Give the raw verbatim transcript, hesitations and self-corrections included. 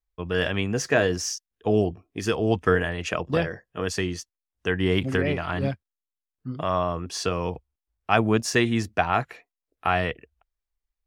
little bit. I mean, this guy's old. He's old for an N H L player. Yeah. I would say he's thirty-eight, thirty-nine. Yeah. Mm-hmm. Um, so I would say he's back. I